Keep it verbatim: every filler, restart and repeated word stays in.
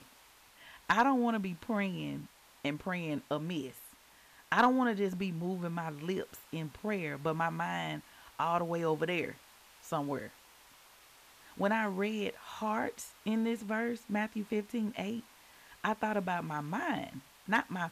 I don't want to be praying and praying amiss. I don't want to just be moving my lips in prayer, but my mind all the way over there somewhere. When I read hearts in this verse, Matthew fifteen eight, I thought about my mind, not my